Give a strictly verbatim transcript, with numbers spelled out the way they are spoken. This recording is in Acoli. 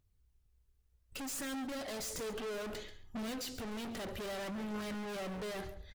ki zambia eastern road ng'wec pi mita pyera ang'wen wiya adek